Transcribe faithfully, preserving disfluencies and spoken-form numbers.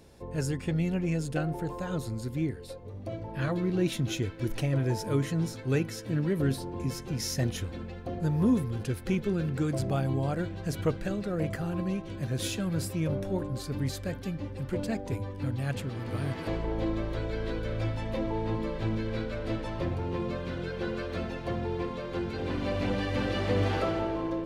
as their community has done for thousands of years. Our relationship with Canada's oceans, lakes, and rivers is essential. The movement of people and goods by water has propelled our economy and has shown us the importance of respecting and protecting our natural environment.